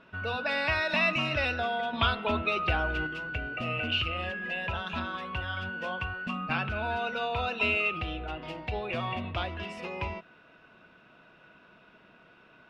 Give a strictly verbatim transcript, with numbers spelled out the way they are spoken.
Tobele lelo makoke jaulu shemela hanyango kanolo le miga kuko yomba jiso